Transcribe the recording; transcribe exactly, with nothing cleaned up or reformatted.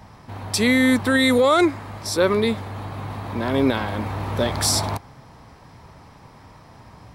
two three one, seventy, ninety-nine. Thanks.